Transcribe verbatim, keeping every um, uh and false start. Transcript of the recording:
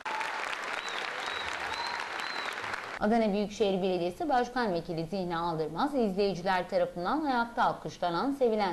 Adana Büyükşehir Belediyesi Başkan Vekili Zihni Aldırmaz, izleyiciler tarafından ayakta alkışlanan sevilen